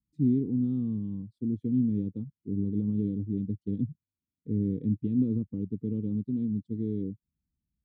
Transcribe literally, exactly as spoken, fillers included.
recibir una solución inmediata, que es lo que la mayoría de los clientes quieren. Eh, entiendo esa parte, pero realmente no hay mucho que,